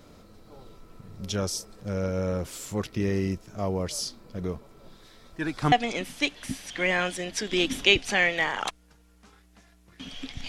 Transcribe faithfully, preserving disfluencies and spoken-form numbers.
just uh, forty-eight hours ago. Did it come? Seven and six grounds into the escape turn now.